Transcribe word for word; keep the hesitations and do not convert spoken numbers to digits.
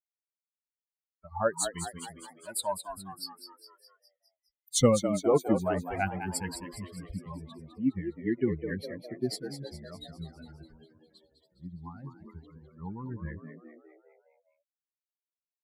The heart space. That's all. So if you go through life having this expectation that people are going to be there, you're doing yourself a disservice, and you're also doing that. Reason why? Because you're no longer there.